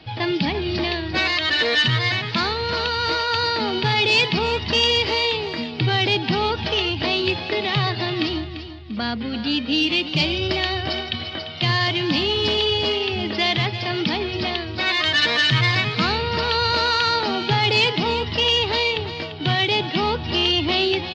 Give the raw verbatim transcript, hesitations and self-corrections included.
बाबूजी धीरे चलना, कार में जरा संभलना। हाँ, बड़े धोखे हैं, बड़े धोखे हैं।